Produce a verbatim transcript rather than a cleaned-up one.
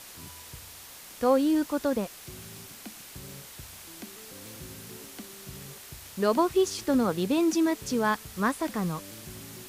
ということで、ロボフィッシュとのリベンジマッチはまさかの